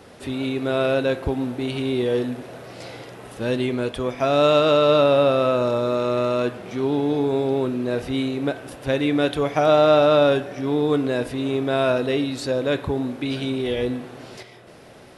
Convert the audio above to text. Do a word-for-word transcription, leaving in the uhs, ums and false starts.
فيما لكم به علم فلم تحاجون فيما فلم تحاجون فيما ليس لكم به علم